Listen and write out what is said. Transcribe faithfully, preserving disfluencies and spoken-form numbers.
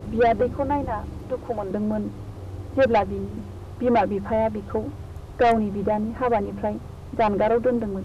बियादैखौ नायना दुखु मोनदोंमोन जेब्ला बिनि बिमा बिफाया बिखौ गावनि बिदानि हाबानिफ्राय जानगाराव दोनदोंमोन।